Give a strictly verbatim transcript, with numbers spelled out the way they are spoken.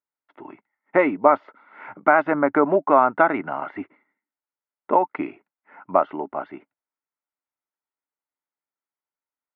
Stui. Hei, Bas, pääsemmekö mukaan tarinaasi? Toki, Bas lupasi.